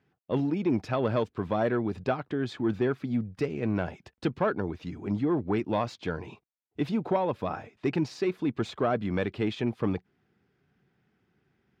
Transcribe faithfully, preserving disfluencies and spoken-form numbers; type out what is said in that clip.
a leading telehealth provider with doctors who are there for you day and night to partner with you in your weight loss journey. If you qualify, they can safely prescribe you medication from the